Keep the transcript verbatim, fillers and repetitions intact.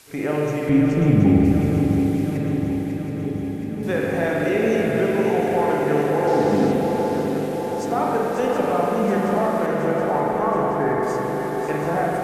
The L G B T movement that have any biblical part of your worldview. Stop and think about who your partners are on politics and perhaps